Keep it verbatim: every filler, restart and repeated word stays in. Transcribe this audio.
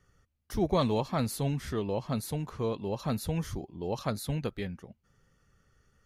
柱冠罗汉松是罗汉松科罗汉松属罗汉松的变种。